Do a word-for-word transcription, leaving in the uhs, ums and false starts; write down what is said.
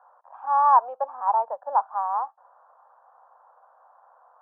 ค่ะมีปัญหาอะไรเกิดขึ้นเหรอคะ